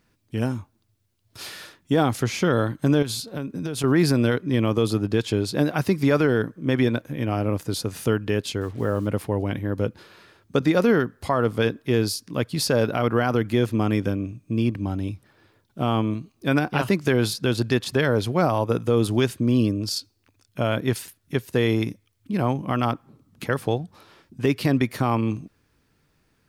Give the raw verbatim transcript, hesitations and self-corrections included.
Yeah. Yeah, for sure. And there's and there's a reason there, you know, those are the ditches. And I think the other, maybe, you know, I don't know if this is a third ditch or where our metaphor went here, but but the other part of it is, like you said, I would rather give money than need money. Um, and that, yeah. I think there's there's a ditch there as well, that those with means, uh, if if they, you know, are not careful, they can become